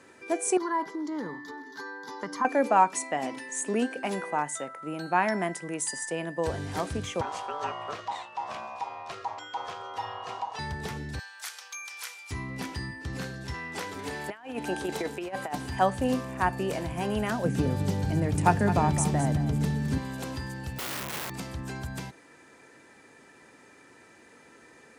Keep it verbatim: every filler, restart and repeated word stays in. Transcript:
Let's see what I can do. The Tucker box bed, sleek and classic, the environmentally sustainable and healthy choice. Now you can keep your B F F healthy, happy, and hanging out with you in their Tucker, Tucker box, box bed. bed.